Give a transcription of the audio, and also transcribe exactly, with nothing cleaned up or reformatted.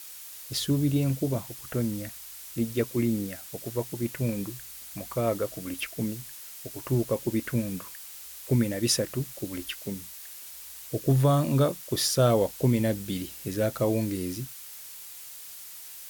Essuubi ly'enkuba okutonnya lijja kulinnya okuva ku bitundu mukaaga ku buli kikumi okutuuka ku bitundu kkumi na bisatu ku buli kikumi. Okuva nga ku ssaawa kkumi na bbiri ez'akawungeezi